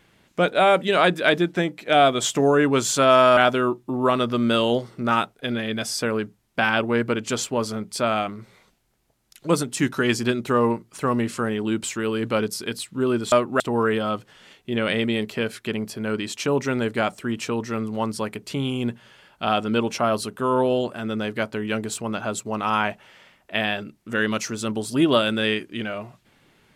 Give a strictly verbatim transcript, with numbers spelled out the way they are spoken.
But, uh, you know, I, I did think uh, the story was uh, rather run-of-the-mill, not in a necessarily bad way, but it just wasn't um, wasn't too crazy. It didn't throw throw me for any loops, really. But it's it's really the story of, you know, Amy and Kif getting to know these children. They've got three children. One's like a teen. Uh, the middle child's a girl. And then they've got their youngest one that has one eye and very much resembles Leela. And they, you know...